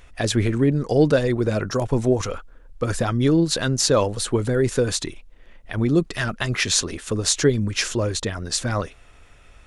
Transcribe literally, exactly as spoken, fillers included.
As we had ridden all day without a drop of water, both our mules and selves were very thirsty, and we looked out anxiously for the stream which flows down this valley.